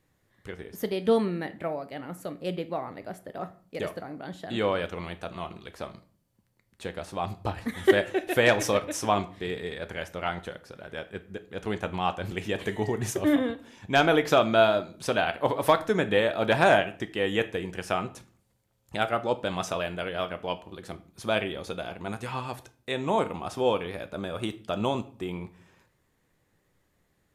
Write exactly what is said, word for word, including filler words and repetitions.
Precis. Så det är de drogerna som är det vanligaste då i jo. restaurangbranschen. Jo, jag tror nog inte att någon liksom käkar svampar, Fe- fel sorts svamp i ett restaurangkök. Sådär. Jag, jag, jag tror inte att maten blir jättegod i så fall. Mm. Nej, men liksom sådär. Och faktum är det, och det här tycker jag är jätteintressant. Jag har rabblat upp en massa länder och jag har rabblat upp liksom Sverige och sådär. Men att jag har haft enorma svårigheter med att hitta någonting